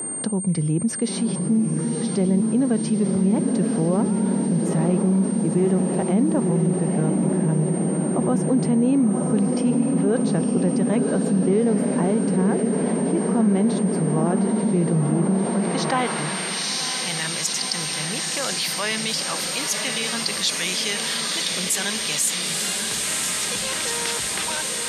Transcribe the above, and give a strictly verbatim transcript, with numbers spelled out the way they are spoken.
Beeindruckende Lebensgeschichten stellen innovative Projekte vor und zeigen, wie Bildung Veränderungen bewirken kann. Ob aus Unternehmen, Politik, Wirtschaft oder direkt aus dem Bildungsalltag, hier kommen Menschen zu Wort, die Bildung leben und gestalten. Mein Name ist Danica Mietke und ich freue mich auf inspirierende Gespräche mit unseren Gästen.